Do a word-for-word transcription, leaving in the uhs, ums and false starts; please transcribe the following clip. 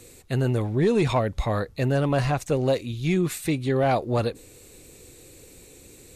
and then the really hard part, and then I'm going to have to let you figure out what it